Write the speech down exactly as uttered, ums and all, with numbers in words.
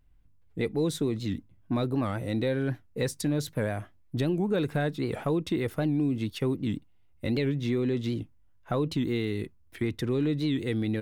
e ɓosooji magma e nder asthenosphere. Janngugal kaaƴe hawti e fannuuji keewɗi e nder geology, hawti e petrology e mineral